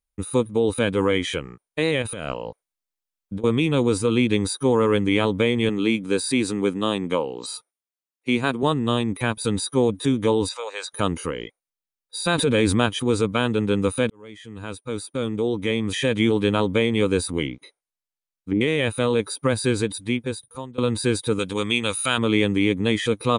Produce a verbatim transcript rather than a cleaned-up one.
Football Federation, A F L. Dwamena was the leading scorer in the Albanian league this season with nine goals. He had won nine caps and scored two goals for his country. Saturday's match was abandoned and the federation has postponed all games scheduled in Albania this week. The A F L expresses its deepest condolences to the Dwamena family and the Ignatia Club